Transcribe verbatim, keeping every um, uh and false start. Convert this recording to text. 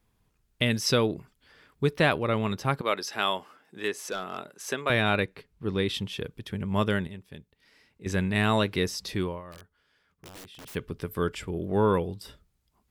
And so with that, what I want to talk about is how this uh, symbiotic relationship between a mother and infant is analogous to our relationship with the virtual world